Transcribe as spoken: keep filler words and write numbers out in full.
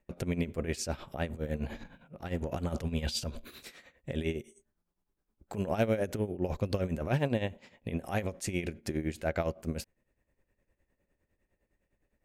minipodissa aivojen aivoanatomiassa. Eli kun aivojen etulohkon toiminta vähenee, niin aivot siirtyy sitä kautta myös